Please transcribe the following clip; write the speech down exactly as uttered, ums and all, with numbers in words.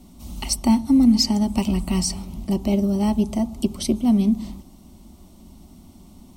Està amenaçada per la caça, la pèrdua d'hàbitat i, possiblement,